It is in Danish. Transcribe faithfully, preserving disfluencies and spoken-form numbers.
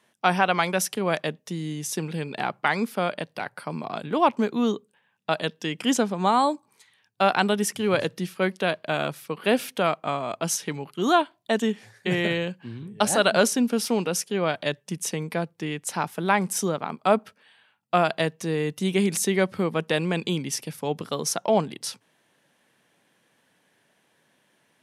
Og her er der mange, der skriver, at de simpelthen er bange for, at der kommer lort med ud, og at det griser for meget. Og andre, de skriver, at de frygter at få rifter og også hæmorider af det. øh, mm, ja. Og så er der også en person, der skriver, at de tænker, at det tager for lang tid at varme op, og at øh, de ikke er helt sikre på, hvordan man egentlig skal forberede sig ordentligt.